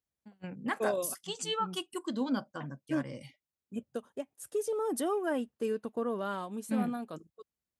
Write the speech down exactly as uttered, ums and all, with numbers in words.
うん、なんかそう、築地はうん。結局どうなったんだっけ、うん。あれ。えっと、いや、築地も場外っていうところは、お店うん。はなんか残